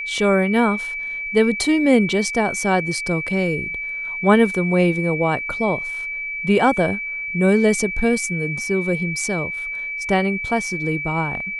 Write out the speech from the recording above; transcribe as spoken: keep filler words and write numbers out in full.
Sure enough, there were two men just outside the stockade, one of them waving a white cloth, the other, no less a person than Silver himself, standing placidly by.